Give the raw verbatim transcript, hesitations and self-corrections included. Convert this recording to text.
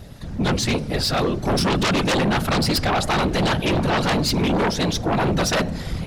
Doncs sí, és el consultori d'Helena Francis, que va estar a l'antena entre els anys mil nou-cents quaranta-set